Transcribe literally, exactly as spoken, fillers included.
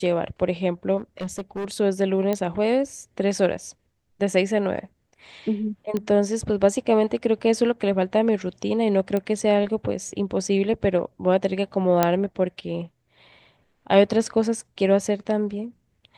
llevar. Por ejemplo, este curso es de lunes a jueves, tres horas, de seis a nueve. Ujú. Entonces, pues básicamente creo que eso es lo que le falta a mi rutina y no creo que sea algo pues imposible, pero voy a tener que acomodarme porque hay otras cosas que quiero hacer también.